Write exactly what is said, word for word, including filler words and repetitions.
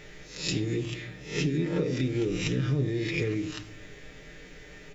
C V C V quite big bro then how do you carry